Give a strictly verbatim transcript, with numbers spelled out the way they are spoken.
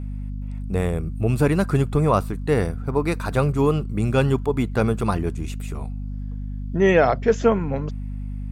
네, 몸살이나 근육통이 왔을 때 회복에 가장 좋은 민간요법이 있다면 좀 알려주십시오. 네, 앞에서 몸